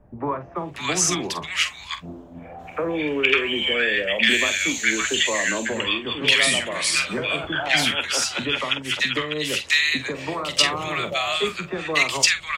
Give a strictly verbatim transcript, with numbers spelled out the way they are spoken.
Boissante, bonjour. Oh, oui, oui, c'est emblématique, je sais pas, mais bon, il est toujours là, là-bas. Il y a pas de soucis. Il est parmi les fidèles, qui tient bon là-bas, et qui tient bon là-bas.